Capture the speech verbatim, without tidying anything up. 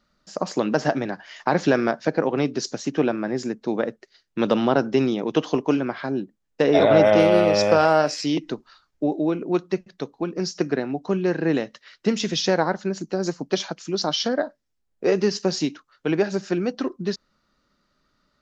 بس اصلا بزهق منها. عارف لما فاكر اغنيه ديسباسيتو لما نزلت وبقت مدمره الدنيا، وتدخل كل محل تلاقي اغنيه آه ديسباسيتو، و- وال- والتيك توك والانستجرام وكل الريلات، تمشي في الشارع عارف الناس اللي بتعزف وبتشحت فلوس على الشارع، ديسباسيتو، واللي بيحزف في المترو